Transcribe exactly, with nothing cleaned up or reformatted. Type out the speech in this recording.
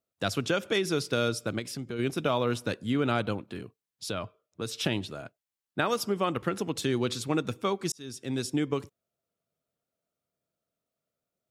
That's what Jeff Bezos does. That makes him billions of dollars that you and I don't do. So let's change that. Now let's move on to principle two, which is one of the focuses in this new book